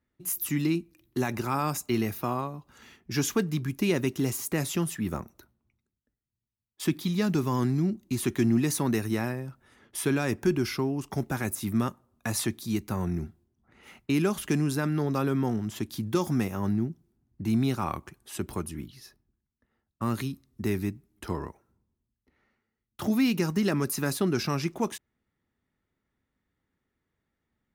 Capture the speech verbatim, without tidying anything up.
Intitulé « La grâce et l'effort », je souhaite débuter avec la citation suivante. « Ce qu'il y a devant nous et ce que nous laissons derrière, cela est peu de choses comparativement à ce qui est en nous. Et lorsque nous amenons dans le monde ce qui dormait en nous, des miracles se produisent. » Henry David Thoreau. Trouver et garder la motivation de changer quoi que ce soit